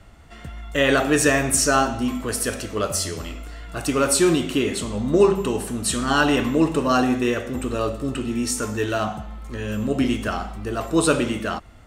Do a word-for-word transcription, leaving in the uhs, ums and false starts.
è la presenza di queste articolazioni. Articolazioni che sono molto funzionali e molto valide appunto dal punto di vista della eh, mobilità, della posabilità.